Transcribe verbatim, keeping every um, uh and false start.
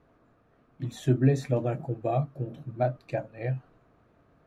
Il se blesse lors d'un combat contre Matt Garner.